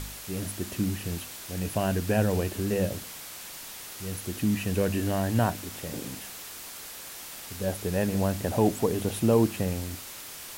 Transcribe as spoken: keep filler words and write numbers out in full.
the institutions, when they find a better way to live, the institutions are designed not to change. The best that anyone can hope for is a slow change,